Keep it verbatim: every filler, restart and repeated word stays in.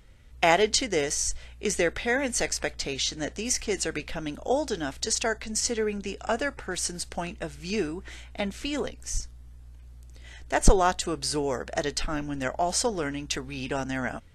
Added to this is their parents' expectation that these kids are becoming old enough to start considering the other person's point of view and feelings. That's a lot to absorb at a time when they're also learning to read on their own.